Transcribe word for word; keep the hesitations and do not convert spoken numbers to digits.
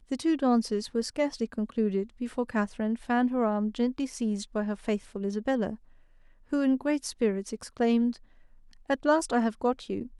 The two dances were scarcely concluded before Catherine found her arm gently seized by her faithful Isabella, who in great spirits exclaimed, "At last I have got you.